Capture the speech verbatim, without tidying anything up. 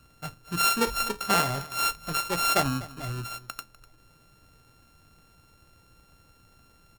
as he flipped the card as the sun played.